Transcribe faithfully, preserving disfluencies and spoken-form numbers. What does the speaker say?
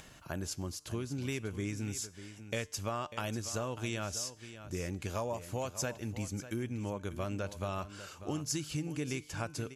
eines monströsen Lebewesens, etwa eines Sauriers, der in grauer Vorzeit in diesem öden Moor gewandert war und sich hingelegt hatte,